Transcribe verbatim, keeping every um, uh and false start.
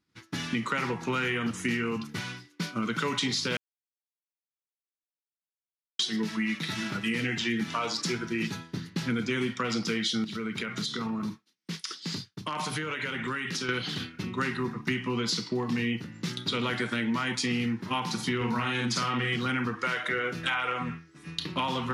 incredible play on the field. Uh, the coaching staff every single week, uh, the energy, the positivity, and the daily presentations really kept us going. Off the field, I got a great, uh, great group of people that support me. So I'd like to thank my team. Off the field, Ryan, Tommy, Leonard, Rebecca, Adam, Oliver.